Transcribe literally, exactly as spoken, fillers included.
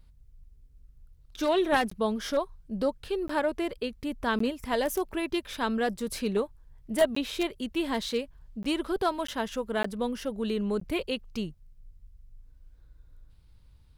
চোল রাজবংশ দক্ষিণ ভারতের একটি তামিল থ্যালাসোক্রেটিক সাম্রাজ্য ছিল, যা বিশ্বের ইতিহাসে দীর্ঘতম শাসক রাজবংশগুলির মধ্যে একটি।